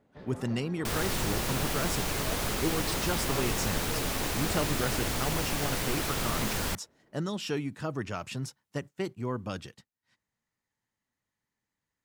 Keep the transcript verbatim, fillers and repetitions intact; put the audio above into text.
with the Name Your Price tool from Progressive. It works just the way it sounds. You tell Progressive how much you want to pay for car insurance, and they'll show you coverage options that fit your budget.